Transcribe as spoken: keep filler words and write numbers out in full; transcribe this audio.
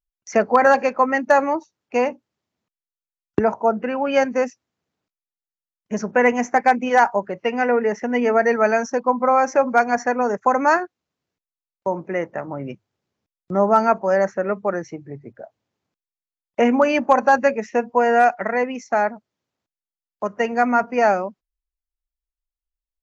¿Se acuerda que comentamos que los contribuyentes que superen esta cantidad o que tengan la obligación de llevar el balance de comprobación van a hacerlo de forma completa? Muy bien. No van a poder hacerlo por el simplificado. Es muy importante que usted pueda revisar o tenga mapeado